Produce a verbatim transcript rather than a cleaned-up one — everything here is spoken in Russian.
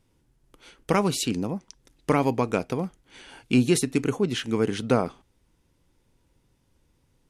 Право сильного, право богатого. И если ты приходишь и говоришь «да»,